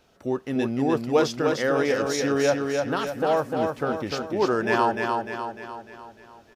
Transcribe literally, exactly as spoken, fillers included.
Port in the northwestern, northwestern area, area of Syria, Syria not, not far from the Turkish border now. now, now, now, now, now.